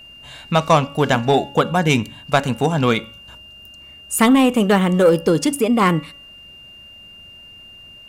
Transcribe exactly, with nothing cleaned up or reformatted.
mà còn của Đảng bộ quận Ba Đình và thành phố Hà Nội. Sáng nay, Thành đoàn Hà Nội tổ chức diễn đàn